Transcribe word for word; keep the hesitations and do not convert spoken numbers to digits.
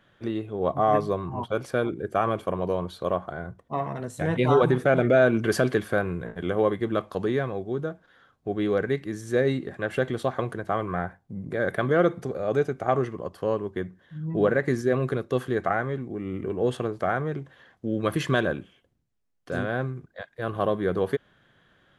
لي هو بجد اعظم اه مسلسل اتعمل في رمضان الصراحه يعني. اه انا يعني سمعت هي هو دي عنه. فعلا بقى رساله الفن، اللي هو بيجيب لك قضيه موجوده وبيوريك ازاي احنا بشكل صح ممكن نتعامل معاها. جا- كان بيعرض قضيه التحرش بالاطفال وكده، مم. ووراك ازاي ممكن الطفل يتعامل وال- والاسره تتعامل ومفيش ملل. تمام. يا نهار ابيض، هو في